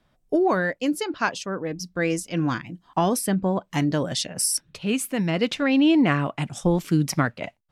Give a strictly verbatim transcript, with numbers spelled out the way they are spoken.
Or Instant Pot short ribs braised in wine. All simple and delicious. Taste the Mediterranean now at Whole Foods Market.